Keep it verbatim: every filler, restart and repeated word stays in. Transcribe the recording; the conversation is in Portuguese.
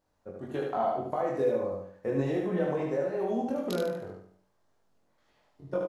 Porque a- o pai dela é negro e a mãe dela é ultra branca. Então,